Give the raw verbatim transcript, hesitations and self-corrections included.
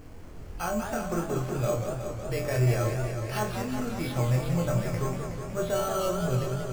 आंसाफोरखौ बेकारियाव थाजिम रुटि सावनायनि मोनामनायखौ मोजां मोनो।